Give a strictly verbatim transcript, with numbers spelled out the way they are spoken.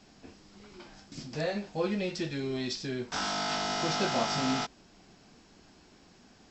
Then all you need to do is to push the button